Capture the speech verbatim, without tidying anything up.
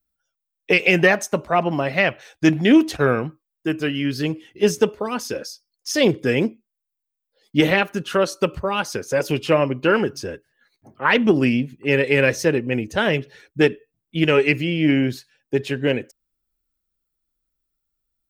And, and that's the problem I have. The new term that they're using is the process. Same thing. You have to trust the process. That's what Sean McDermott said. I believe, and, and I said it many times, that, you know, if you use that you're going to